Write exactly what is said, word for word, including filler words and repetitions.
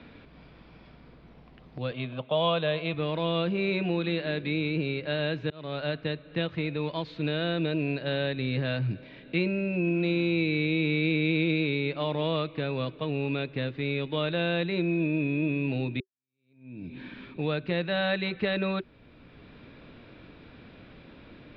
وإذ قال إبراهيم لأبيه آزر أتتخذ أصناما آلهة إني أراك وقومك في ضلال مبين وكذلك نري